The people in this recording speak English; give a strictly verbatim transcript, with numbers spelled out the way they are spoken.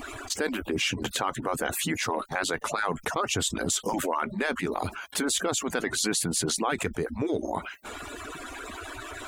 Extended edition to talk about that future as a cloud consciousness over on Nebula to discuss what that existence is like a bit more.